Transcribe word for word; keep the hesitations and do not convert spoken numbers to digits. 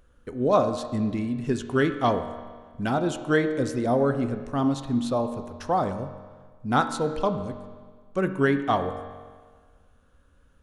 It was, indeed, his great hour, not as great as the hour he had promised himself at the trial, not so public, but a great hour.